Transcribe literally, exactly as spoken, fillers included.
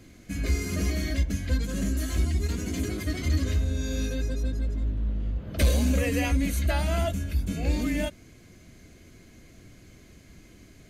Hombre de amistad, muy